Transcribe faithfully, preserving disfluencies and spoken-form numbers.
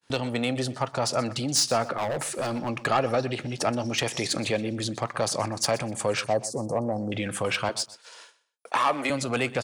Wir nehmen diesen Podcast am Dienstag auf ähm, und gerade weil du dich mit nichts anderem beschäftigst und ja neben diesem Podcast auch noch Zeitungen vollschreibst und Online-Medien vollschreibst, haben wir uns überlegt, dass